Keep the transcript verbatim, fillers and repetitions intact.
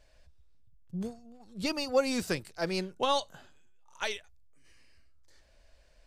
Jimmy, what do you think? I mean, well, I